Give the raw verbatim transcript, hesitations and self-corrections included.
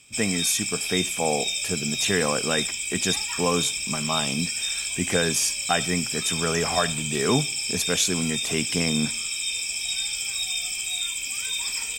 thing is super faithful to the material. It like it just blows my mind because I think it's really hard to do, especially when you're taking